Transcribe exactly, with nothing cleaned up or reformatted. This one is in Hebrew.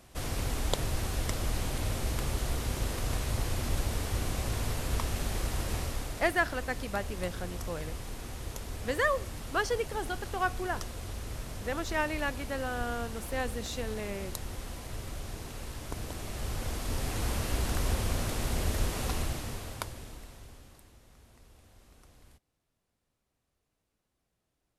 איזה החלטה קיבלתי ואיך אני פועלת. וזהו, מה שנקרא, זאת התורה כולה. זה מה שהיה לי להגיד על הנושא הזה של...